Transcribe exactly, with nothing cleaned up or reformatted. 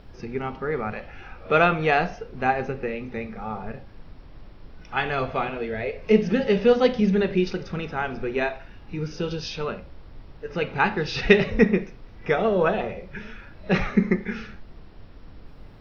so you don't have to worry about it. But um, yes, that is a thing. Thank God. I know, finally, right? It's been. It feels like he's been impeached like twenty times, but yet he was still just chilling. It's like Packer shit. Go away.